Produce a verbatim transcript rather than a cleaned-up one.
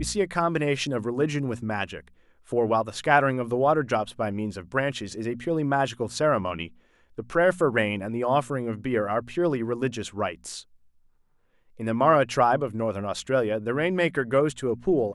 we see a combination of religion with magic, for while the scattering of the water drops by means of branches is a purely magical ceremony, the prayer for rain and the offering of beer are purely religious rites. In the Mara tribe of northern Australia, the rainmaker goes to a pool